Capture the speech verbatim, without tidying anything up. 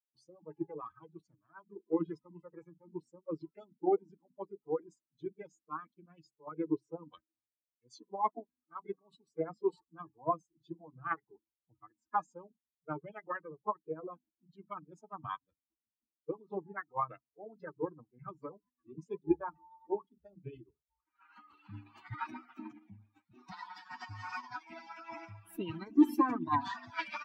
o samba aqui pela Rádio Senado. Hoje estamos apresentando sambas de cantores e compositores de destaque na história do samba. Este bloco abre com sucessos na voz de Monarco, com participação da velha guarda da Portela e de Vanessa da Mata. Vamos ouvir agora Onde a Dor Não Tem Razão e, em seguida, O Quitandeiro. Cena do samba.